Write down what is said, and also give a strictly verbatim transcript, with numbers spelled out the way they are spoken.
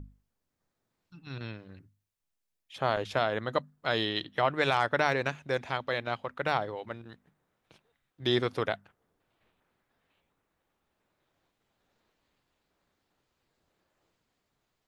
อืมใช่ใช่แล้วมันก็ไอย้อนเวลาก็ได้ด้วยนะเดินทางไปในอนาคตก็ได้โหมันดีสุดๆอะ